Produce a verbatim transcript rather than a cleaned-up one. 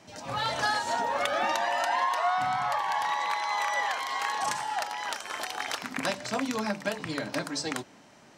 Like some of you have been here every single